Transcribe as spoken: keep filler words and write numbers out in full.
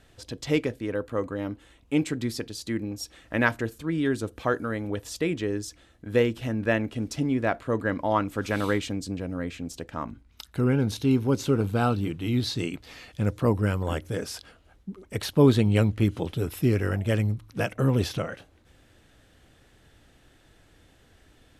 to take a theater program, introduce it to students, and after three years of partnering with Stages, they can then continue that program on for generations and generations to come. Corinne and Steve, what sort of value do you see in a program like this, exposing young people to theater and getting that early start?